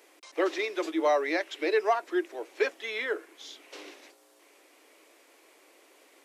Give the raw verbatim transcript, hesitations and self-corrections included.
thirteen W R E X, made in Rockford for fifty years.